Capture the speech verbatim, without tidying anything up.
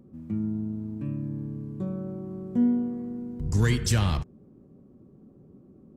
Great job.